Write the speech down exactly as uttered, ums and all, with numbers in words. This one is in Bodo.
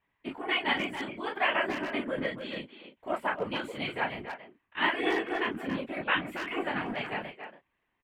बेखौ नायनानै जोबोद रागा जोंनाय मोनोदि खरसाखौ नेवसिनाय जादों आरो गोनांथिनिफ्राय बांसिन खाजोना होनाय जादों।